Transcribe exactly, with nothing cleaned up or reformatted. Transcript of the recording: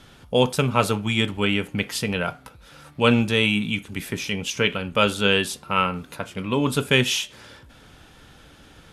Autumn has a weird way of mixing it up. One day you can be fishing straight line buzzers and catching loads of fish.